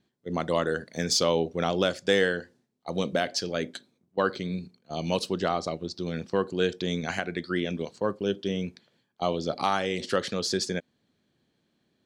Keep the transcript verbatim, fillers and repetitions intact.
with my daughter. And so when I left there, I went back to like working uh, multiple jobs. I was doing forklifting. I had a degree. I'm doing forklifting. I was an I A instructional assistant.